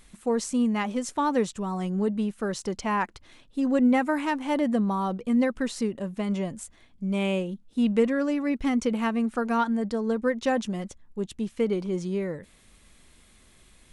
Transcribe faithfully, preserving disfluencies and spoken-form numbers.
foreseen that his father's dwelling would be first attacked, he would never have headed the mob in their pursuit of vengeance. Nay, he bitterly repented having forgotten the deliberate judgment which befitted his years.